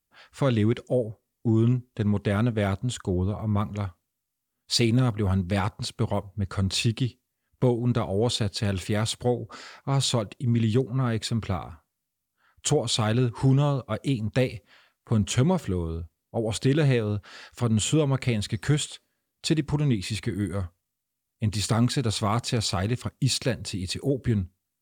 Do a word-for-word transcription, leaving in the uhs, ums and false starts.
for at leve et år uden den moderne verdens goder og mangler. Senere blev han verdensberømt med Kon-Tiki, bogen der er oversat til halvfjerds sprog og har solgt i millioner af eksemplarer. Thor sejlede et hundrede og en dag på en tømmerflåde over Stillehavet fra den sydamerikanske kyst til de polynesiske øer. En distance, der svarer til at sejle fra Island til Etiopien,